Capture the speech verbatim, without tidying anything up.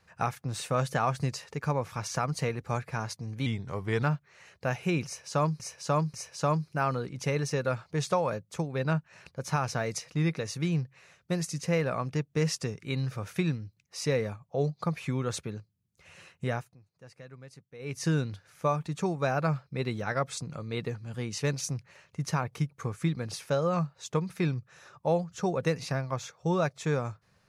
Aftens første afsnit, det kommer fra samtale-podcasten Vin og Venner, der helt som, som, som navnet i talesætter består af to venner, der tager sig et lille glas vin, mens de taler om det bedste inden for film, serier og computerspil. I aften der skal du med tilbage i tiden, for de to værter, Mette Jacobsen og Mette Marie Svendsen, de tager et kig på filmens fader, stumfilm, og to af den genres hovedaktører,